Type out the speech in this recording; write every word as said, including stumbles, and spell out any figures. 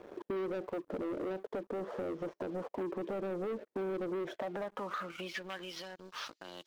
zakup laptopów, zestawów komputerowych, również tabletów, wizualizerów